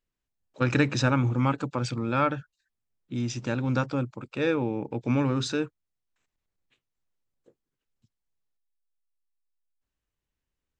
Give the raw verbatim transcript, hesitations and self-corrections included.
¿Cuál cree que sea la mejor marca para celular? Y si tiene algún dato del por qué o, o cómo lo ve usted.